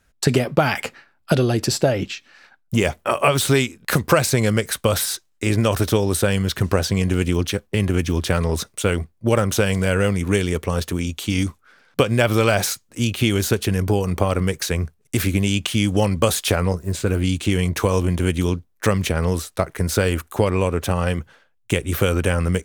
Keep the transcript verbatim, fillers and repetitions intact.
to get back at a later stage. Yeah, obviously compressing a mix bus is not at all the same as compressing individual ch- individual channels. So what I'm saying there only really applies to E Q. But nevertheless, E Q is such an important part of mixing. If you can E Q one bus channel instead of EQing twelve individual drum channels, that can save quite a lot of time, get you further down the mix